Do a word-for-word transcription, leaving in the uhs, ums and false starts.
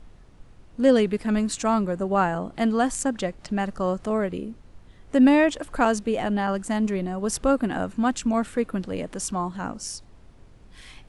Lily becoming stronger the while, and less subject to medical authority. The marriage of Crosbie and Alexandrina was spoken of much more frequently at the small house.